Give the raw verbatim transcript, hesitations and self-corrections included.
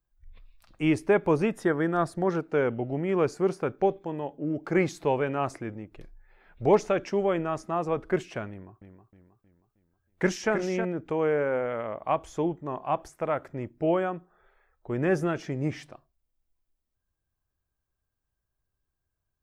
I iz te pozicije vi nas možete, Bogumile, svrstati potpuno u Kristove nasljednike. Bož sačuvaj nas nazvat kršćanima. Kršćanin to je apsolutno apstraktni pojam koji ne znači ništa.